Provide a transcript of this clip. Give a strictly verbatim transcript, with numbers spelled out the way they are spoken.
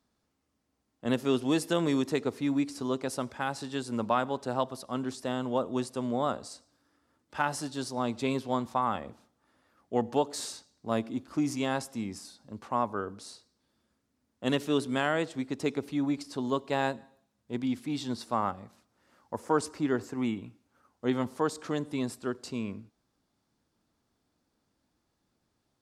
And if it was wisdom, we would take a few weeks to look at some passages in the Bible to help us understand what wisdom was. Passages like James one five, or books like Ecclesiastes and Proverbs. And if it was marriage, we could take a few weeks to look at maybe Ephesians five, or First Peter three, or even First Corinthians thirteen.